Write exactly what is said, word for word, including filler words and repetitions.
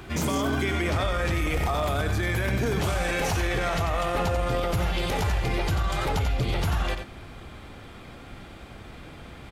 बांके बिहारी आज रंग बरस रहा।